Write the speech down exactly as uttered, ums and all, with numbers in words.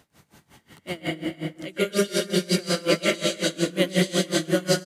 And it goes to